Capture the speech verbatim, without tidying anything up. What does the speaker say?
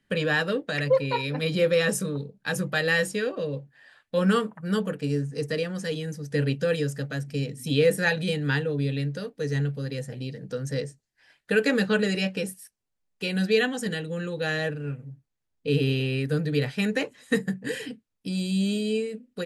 privado para que me lleve a su, a su palacio o, o no, no, porque es- estaríamos ahí en sus territorios, capaz que si es alguien malo o violento, pues ya no podría salir. Entonces, creo que mejor le diría que, es- que nos viéramos en algún lugar eh, donde hubiera gente y pues